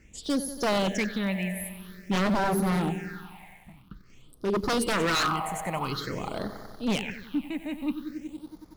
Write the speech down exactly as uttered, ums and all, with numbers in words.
Let's just uh, take care of these yellow holes now. So you please don't run, it's just going to waste your water. Yeah.